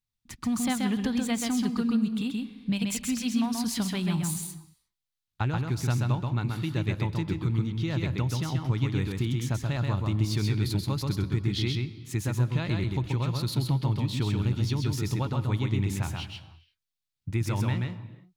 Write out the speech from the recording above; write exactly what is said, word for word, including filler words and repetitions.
conserve l'autorisation de communiquer, mais exclusivement sous surveillance. Alors que Sam Bankman-Fried avait tenté de communiquer avec d'anciens employés de F T X après avoir démissionné de son poste de P D G, ses avocats et les procureurs se sont entendus sur une révision de ses droits d'envoyer des messages. Désormais,